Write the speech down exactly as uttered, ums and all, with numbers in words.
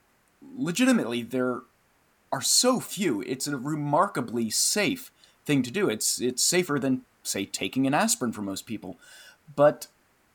legitimately, there are so few. It's a remarkably safe thing to do. It's it's safer than, say, taking an aspirin for most people. But